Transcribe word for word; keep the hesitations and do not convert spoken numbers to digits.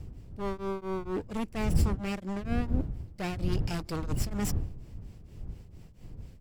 Bu Rita Sumarno dari Adelaide.